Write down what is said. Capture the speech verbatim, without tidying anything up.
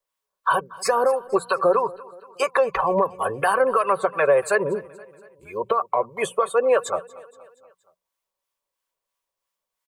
हजारौं पुस्तकहरू एकै ठाउँमा भण्डारण गर्न सक्ने रहेछ नि। यो त अविश्वसनीय छ।